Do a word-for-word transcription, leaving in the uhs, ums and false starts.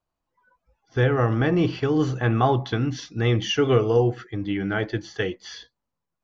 There are many hills and mountains named Sugarloaf in the United States.